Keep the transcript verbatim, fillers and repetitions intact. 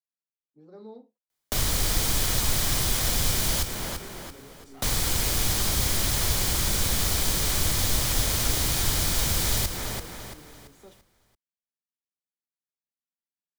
Mais vraiment?